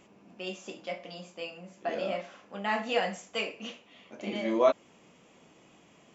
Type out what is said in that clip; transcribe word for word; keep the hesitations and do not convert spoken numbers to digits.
basic Japanese things but they have unagi on steak and then